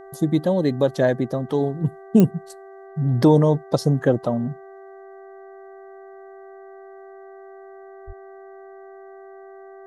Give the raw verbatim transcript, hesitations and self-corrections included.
Coffee पीता हूँ और एक बार चाय पीता हूँ, तो दोनों पसंद करता हूँ।